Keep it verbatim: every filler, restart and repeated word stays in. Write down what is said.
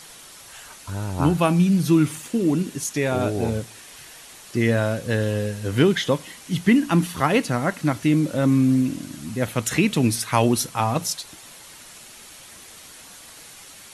Ah. Novaminsulfon ist der, oh. äh, der äh, Wirkstoff. Ich bin am Freitag, nachdem ähm, der Vertretungshausarzt